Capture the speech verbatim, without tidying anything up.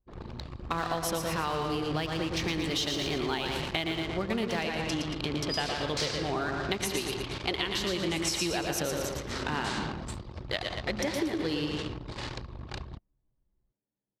are also how we likely transition in life. And we're going to dive deep into that a little bit more next week. And actually the next few episodes, um, definitely